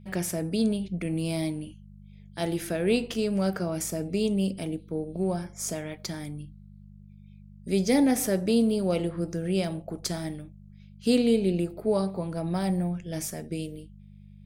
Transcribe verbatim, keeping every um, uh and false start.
miaka sabini duniani. Alifariki mwaka wa sabini alipougua saratani. Vijana sabini walihudhuria mkutano. Hili lilikuwa kongamano la sabini.